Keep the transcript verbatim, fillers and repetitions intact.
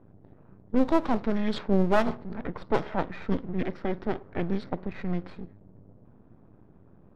Local companies who want the export help should be excited at this opportunity.